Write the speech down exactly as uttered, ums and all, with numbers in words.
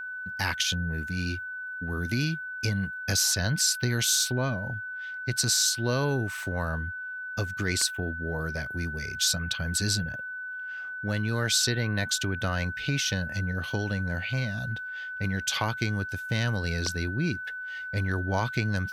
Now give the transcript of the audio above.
action movie worthy in a sense. They are slow. It's a slow form of graceful war that we wage sometimes, isn't it? When you're sitting next to a dying patient and you're holding their hand and you're talking with the family as they weep and you're walking them